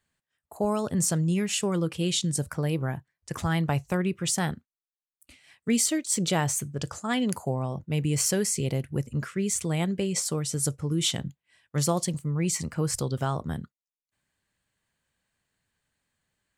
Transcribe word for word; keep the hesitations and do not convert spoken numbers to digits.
Coral in some near-shore locations of Calabria declined by thirty percent. Research suggests that the decline in coral may be associated with increased land-based sources of pollution resulting from recent coastal development.